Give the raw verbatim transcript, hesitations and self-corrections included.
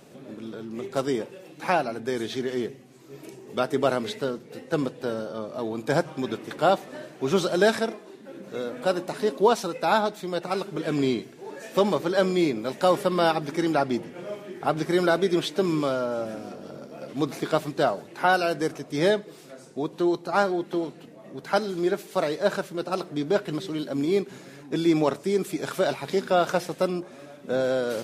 القضية تحال على الدائرة الجنائية باعتبارها مش تمت أو انتهت مدة إيقاف، والجزء الآخر قاضي التحقيق واصل التعهد فيما يتعلق بالأمنيين. ثم في الأمنيين نلقاو ثم عبد الكريم العبيدي عبد الكريم العبيدي مش تم مدة الإيقاف نتاعو، تحال على دائرة الاتهام وتحل ملف فرعي آخر فيما يتعلق بباقي المسؤولين الأمنيين اللي مورطين في إخفاء الحقيقة، خاصة